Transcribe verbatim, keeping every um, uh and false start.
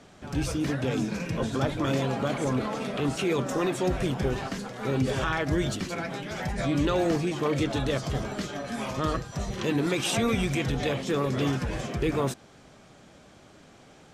You see today a black man, a black woman, and killed twenty-four people in the high regions. You know he's gonna get the death penalty, huh? And to make sure you get the death penalty, they're gonna